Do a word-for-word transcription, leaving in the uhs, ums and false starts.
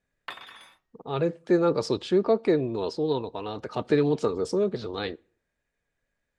あれってなんかそう、中華圏のはそうなのかなって勝手に思ってたんですけど、そういうわけじゃない。